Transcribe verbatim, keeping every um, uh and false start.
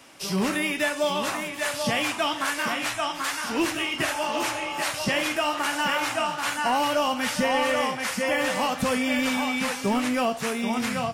شوریده و شیدا منم شوریده و شیدا منم آرامش دلها تویی دنیا تویی